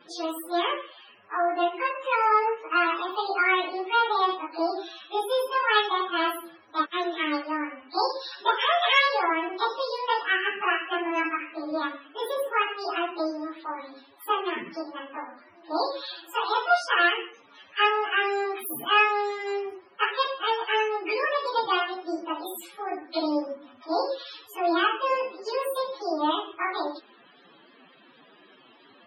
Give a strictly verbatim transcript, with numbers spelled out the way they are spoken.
pictures here. Oh, the controls, uh, F A R infrared, okay. This is the one that has the anion, okay. The anion, ito yung nag-a-attract ng mga bacteria. This is what we are paying for sa napkin na to, okay. So, ito siya, ang, ang, ang, takip, ang, ang glue na ginagamit dito is food grade, okay. So, you have to use it here, okay.